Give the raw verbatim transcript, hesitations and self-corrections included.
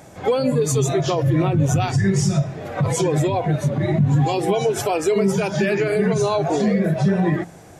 Quando esse hospital finalizar as suas obras, nós vamos fazer uma estratégia regional com ele.